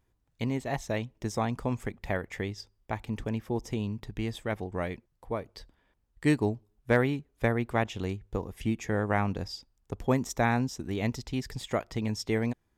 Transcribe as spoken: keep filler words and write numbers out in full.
In his essay, Design Conflict Territories, back in twenty fourteen, Tobias Revel wrote, quote, Google very, very gradually built a future around us. The point stands that the entities constructing and steering